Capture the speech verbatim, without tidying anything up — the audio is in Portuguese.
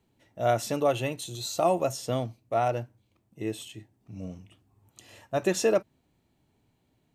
ah, sendo agentes de salvação para este mundo. Na terceira